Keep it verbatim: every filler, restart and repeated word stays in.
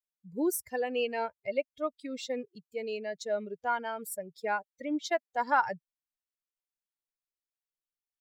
भूस्खलनेन electrocution इत्यनेन च मृतानां संख्या त्रिंशत् तः